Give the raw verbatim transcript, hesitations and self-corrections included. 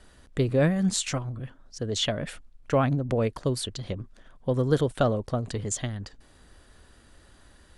"Bigger and stronger," said the sheriff, drawing the boy closer to him, while the little fellow clung to his hand.